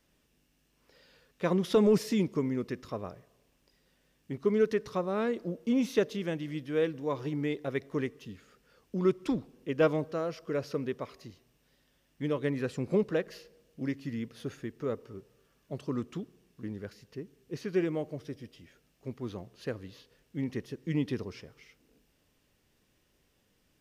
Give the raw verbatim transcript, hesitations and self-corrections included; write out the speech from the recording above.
Car nous sommes aussi une communauté de travail. Une communauté de travail où initiative individuelle doit rimer avec collectif, où le tout est davantage que la somme des parties. Une organisation complexe où l'équilibre se fait peu à peu entre le tout, l'université, et ses éléments constitutifs, composants, services, unités de, unités de recherche.